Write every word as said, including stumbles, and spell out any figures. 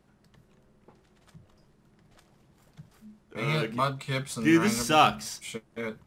Dang uh, it, Mudkips and dude, this sucks. Shit.